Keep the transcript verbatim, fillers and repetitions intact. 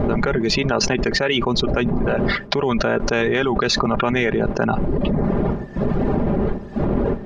on kõrges hinnas näiteks ärikonsultantide, turundajate ja elukeskkonna planeerijatena.